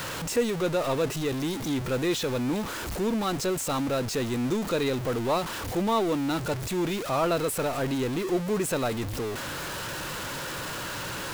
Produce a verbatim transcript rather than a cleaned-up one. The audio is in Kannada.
ಮಧ್ಯಯುಗದ ಅವಧಿಯಲ್ಲಿ ಈ ಪ್ರದೇಶವನ್ನು ಕೂರ್ಮಾಂಚಲ್ ಸಾಮ್ರಾಜ್ಯ ಎಂದೂ ಕರೆಯಲ್ಪಡುವ ಕುಮಾವೋನ್ನ ಕತ್ಯೂರಿ ಆಳರಸರ ಅಡಿಯಲ್ಲಿ ಒಗ್ಗೂಡಿಸಲಾಗಿತ್ತು.